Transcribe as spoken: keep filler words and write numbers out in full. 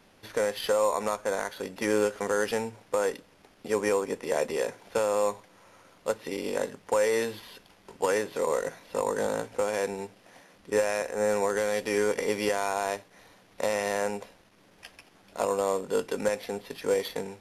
I'm just going to show, I'm not going to actually do the conversion, but you'll be able to get the idea. So let's see, I Blaze, Blaze Or. So we're going to go ahead and do that, and then we're going to do A V I and I don't know, the dimension situation.